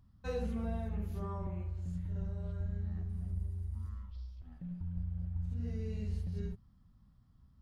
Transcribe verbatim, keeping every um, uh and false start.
Man from the sky, please do.